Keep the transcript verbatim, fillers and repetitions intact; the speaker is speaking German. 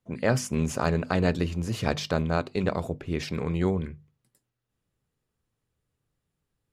Erstens einen einheitlichen Sicherheitsstandard in der Europäischen Union.